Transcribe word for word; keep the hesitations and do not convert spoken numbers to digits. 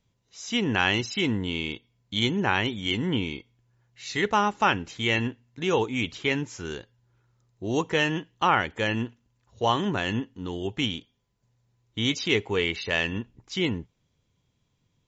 信男信女，淫男淫女，十八梵天，六欲天子，无根二根，黄门奴婢，一切鬼神尽。